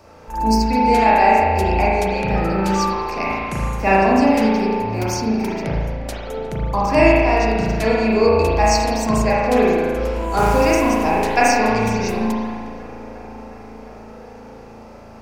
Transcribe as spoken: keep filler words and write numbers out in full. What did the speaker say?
Construire des bases et animé par une mission claire. Faire grandir une équipe, mais aussi une culture. Entre héritage du très haut niveau et passion sincère pour le jeu, un projet s'installe, patient, exigeant,